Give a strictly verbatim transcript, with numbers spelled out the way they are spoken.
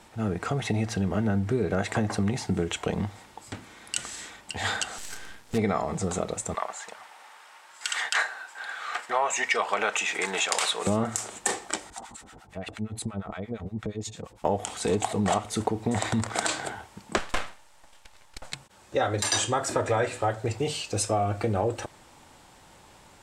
Ja, wie komme ich denn hier zu dem anderen Bild? Ich kann jetzt zum nächsten Bild springen. Ja, genau, und so sah das dann aus hier. Ja, sieht ja relativ ähnlich aus, oder? Ja, ich benutze meine eigene Homepage auch selbst, um nachzugucken. Ja, mit Geschmacksvergleich fragt mich nicht. Das war genau